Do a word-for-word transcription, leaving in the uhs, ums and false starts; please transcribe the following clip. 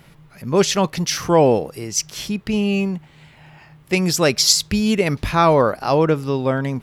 Emotional control is keeping things like speed and power out of the learning